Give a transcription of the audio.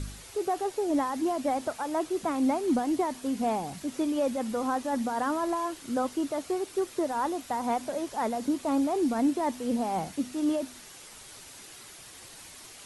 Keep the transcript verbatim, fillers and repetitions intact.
अगर से हिला दिया जाए तो अलग ही टाइमलाइन बन जाती है। इसीलिए जब दो हज़ार बारह वाला लॉकी तस्वीर चुप चुरा लेता है तो एक अलग ही टाइमलाइन बन जाती है। इसीलिए